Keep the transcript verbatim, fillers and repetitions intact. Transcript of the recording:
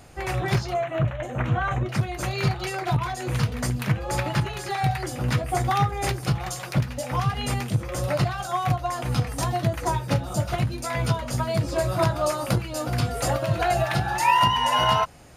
We appreciate it. It's love between me and you, the artists, the D Js, the promoters, the audience. Without all of us, none of this happens. So thank you very much. My name is Drake Carville. I'll see you a bit later.